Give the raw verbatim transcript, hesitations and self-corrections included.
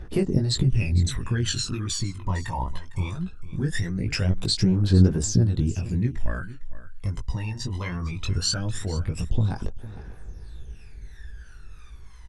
Kit and his companions were graciously received by God, and with him they trapped the streams in the vicinity of the New Park and the plains of Laramie to the South Fork of the Platte.